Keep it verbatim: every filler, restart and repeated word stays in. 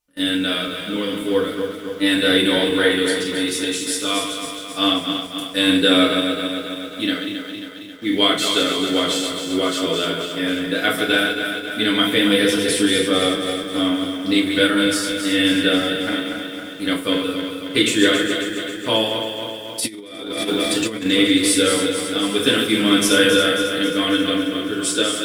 in uh, northern Florida, and uh, you know all the radios and T V stations stopped, um, and uh, you know we watched uh, we watched we watched all that, and after that, you know my family has a history of uh, um, Navy veterans, and uh, kind of you know felt a patriotic call to uh, to join the Navy. So um, within a few months, I had uh, you know, gone and done recruiter stuff.